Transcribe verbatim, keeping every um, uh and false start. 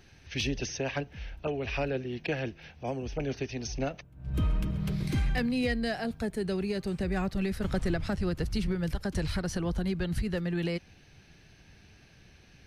في جهة الساحل. أول حالة لكهل وعمره ثمانية وثلاثين سنة. أمنيا ألقت دورية تابعة لفرقة الأبحاث والتفتيش بمنطقة الحرس الوطني بنفيذ من ولاية